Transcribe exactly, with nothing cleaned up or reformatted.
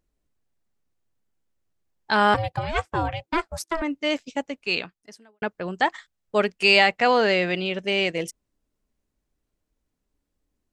Ah, mi comida favorita, justamente, fíjate que es una buena pregunta, porque acabo de venir de, del